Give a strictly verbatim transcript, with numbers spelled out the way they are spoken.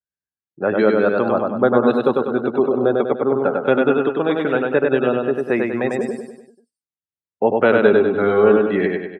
Le ayudé a tomar. Bueno, les toca, les toca, me toca preguntar, ¿perder tu conexión a internet durante seis meses o perder el dedo del pie